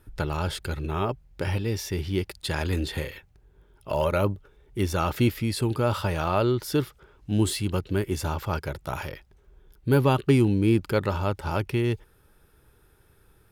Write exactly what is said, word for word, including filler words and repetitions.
तलाश करना पहले से ही एक चैलेंज है और अब इज़ाफ़ी फ़ीसों का ख़याल सिर्फ़ मुसीबत में इज़ाफ़ा करता है। मैं वाकई उम्मीद कर रहा था कि